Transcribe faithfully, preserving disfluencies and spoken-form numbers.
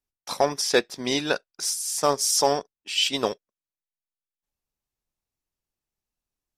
trente-sept mille cinq cents Chinon